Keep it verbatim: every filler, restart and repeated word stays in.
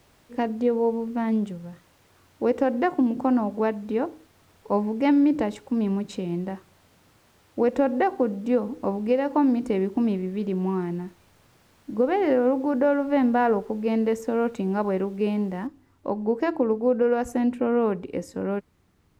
Kadyo bw'obuvanjuba wetodde ku mukono ogwa ddyo ovuge mita kikumi mu kyenda. Wetodde ku ddyo ovugireko mita ebikumi bibiri mu ana. Goberera oluguudo oluva e Mbale okugenda e Soroti nga bwe lugenda, ogguke ku luguudo lwa Central Road e Soroti.